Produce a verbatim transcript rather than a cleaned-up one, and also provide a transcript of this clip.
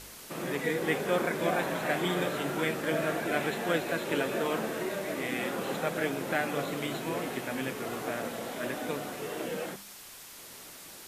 De que el lector recorra sus caminos y encuentre una, las respuestas que el autor eh, se está preguntando a sí mismo y que también le pregunta al lector.